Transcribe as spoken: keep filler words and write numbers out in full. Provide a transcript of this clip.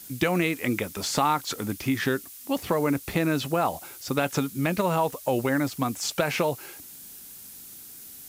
donate and get the socks or the t-shirt, we'll throw in a pin as well. So that's a Mental Health Awareness Month special.